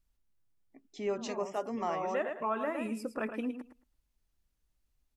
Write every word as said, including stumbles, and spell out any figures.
que eu tinha gostado mais. Olha, olha isso, para quem